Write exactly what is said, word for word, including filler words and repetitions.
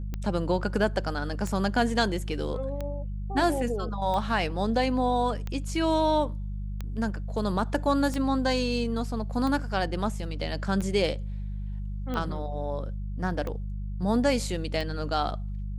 多分合格だったかな、なんかそんな感じなんですけど、ほうなんせそほうほの、はい、問題も一応、なんかこの全く同じ問題のそのこの中から出ますよみたいな感じで、う。うんあうん。のーなんだろう、問題集みたいなのが